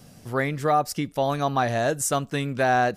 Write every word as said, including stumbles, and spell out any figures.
raindrops keep falling on my head, something that